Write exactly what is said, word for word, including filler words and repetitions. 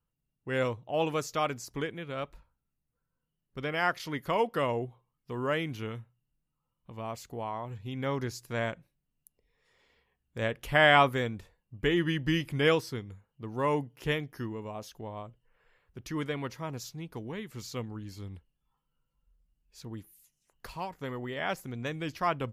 Well, all of us started splitting it up. But then actually Coco, the ranger of our squad, he noticed that that Cav and Baby Beak Nelson, the rogue Kenku of our squad, the two of them were trying to sneak away for some reason. So we f- caught them and we asked them, and then they tried to